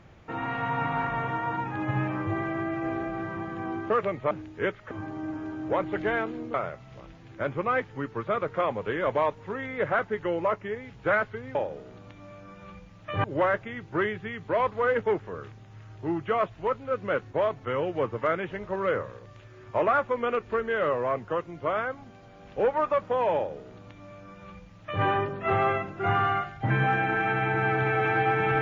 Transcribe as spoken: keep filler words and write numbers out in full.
Turtletail, it's once again time. And tonight we present a comedy about three happy-go-lucky, daffy dolls. Wacky, breezy Broadway hoofers who just wouldn't admit vaudeville was a vanishing career. A laugh-a-minute premiere on Curtain Time, Over the Falls.